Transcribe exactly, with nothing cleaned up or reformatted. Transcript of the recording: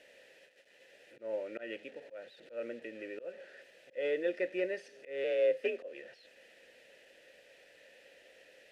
no, no hay equipo, juegas totalmente individual, en el que tienes eh, cinco vidas.